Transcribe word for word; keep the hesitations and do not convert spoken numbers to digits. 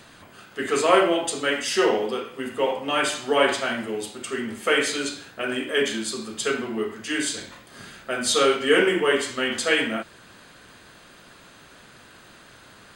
because I want to make sure that we've got nice right angles between the faces and the edges of the timber we're producing. And so the only way to maintain that